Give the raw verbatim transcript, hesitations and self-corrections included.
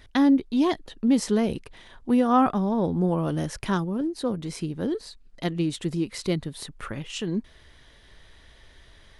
And yet, Miss Lake, we are all more or less cowards or deceivers, at least to the extent of suppression.